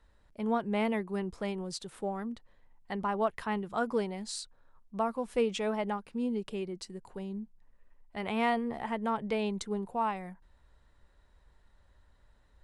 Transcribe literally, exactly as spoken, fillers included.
In what manner Gwynplaine was deformed, and by what kind of ugliness, Barkilphedro had not communicated to the Queen, and Anne had not deigned to inquire.